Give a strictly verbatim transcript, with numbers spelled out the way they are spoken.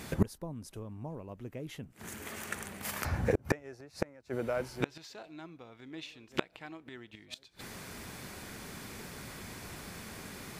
It responds to a moral obligation. There's a certain number of emissions that cannot be reduced.